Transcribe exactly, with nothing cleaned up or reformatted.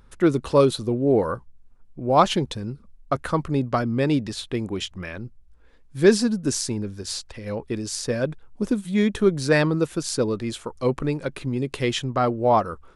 After the close of the war, Washington, accompanied by many distinguished men, visited the scene of this tale, it is said, with a view to examine the facilities for opening a communication by water